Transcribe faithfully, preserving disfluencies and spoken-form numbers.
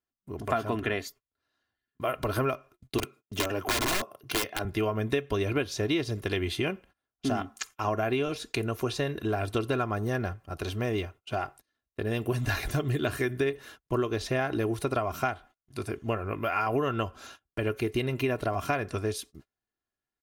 Falcon Crest. Por ejemplo, tú, yo recuerdo que antiguamente podías ver series en televisión, o sea, mm. a horarios que no fuesen las dos de la mañana, a tres media. O sea, tened en cuenta que también la gente, por lo que sea, le gusta trabajar. Entonces, bueno, no, a algunos no, pero que tienen que ir a trabajar. Entonces,